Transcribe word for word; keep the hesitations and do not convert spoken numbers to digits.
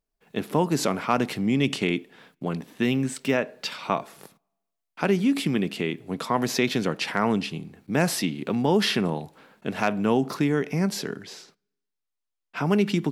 It focused on how to communicate when things get tough. How do you communicate when conversations are challenging, messy, emotional, and have no clear answers? How many people